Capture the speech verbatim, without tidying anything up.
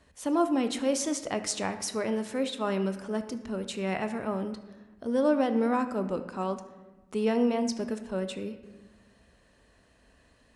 Some of my choicest extracts were in the first volume of collected poetry I ever owned, a little red Morocco book called The Young Man's Book of Poetry.